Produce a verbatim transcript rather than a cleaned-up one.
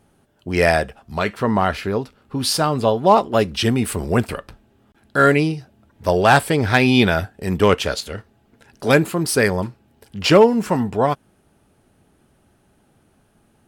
We add Mike from Marshfield, who sounds a lot like Jimmy from Winthrop, Ernie, the Laughing Hyena in Dorchester, Glenn from Salem, Joan from Brock,